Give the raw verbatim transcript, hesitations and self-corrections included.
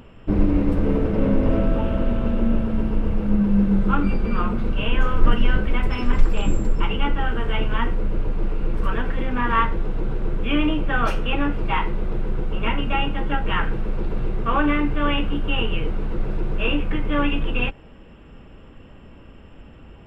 本日も京王をご利用くださいましてありがとうございます。この車はじゅうにそう池の下南大図書館方南町駅経由永福町行きです。